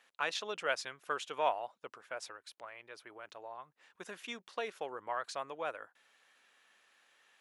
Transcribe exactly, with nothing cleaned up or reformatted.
I shall address him first of all, the professor explained as we went along, with a few playful remarks on the weather.